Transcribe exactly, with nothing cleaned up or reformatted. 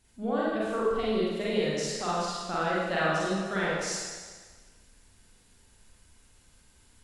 One of her painted fans cost five thousand francs.